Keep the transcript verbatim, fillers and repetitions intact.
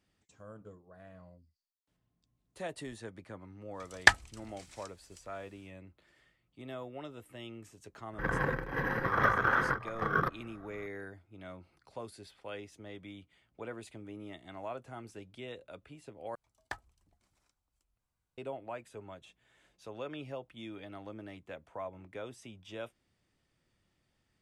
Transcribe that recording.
turned around. Tattoos have become more of a normal part of society, and you know, one of the things that's a common mistake that people do is they just go anywhere, you know, closest place maybe, whatever's convenient, and a lot of times they get a piece of art they don't like so much. So let me help you and eliminate that problem. Go see Jeff